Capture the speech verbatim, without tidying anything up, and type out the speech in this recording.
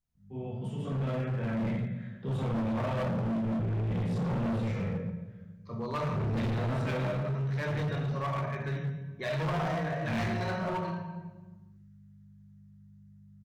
وخصوصا بقى انت يعني توصل لمرحله استقرار شويه. طب والله انا مثلا متخيل جدا بصراحه الحته دي، يعني هو الحاجه اللي انا في اول